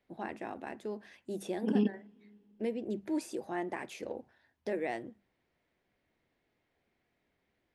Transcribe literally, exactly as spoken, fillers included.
话照吧。就以前可能 嗯 maybe 你不喜欢打球的人，